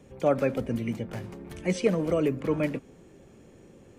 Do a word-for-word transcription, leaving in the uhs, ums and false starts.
taught by Patanjali Japan. I see an overall improvement